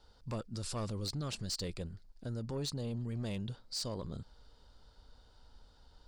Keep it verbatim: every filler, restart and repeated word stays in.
But the father was not mistaken, and the boy's name remained Solomon.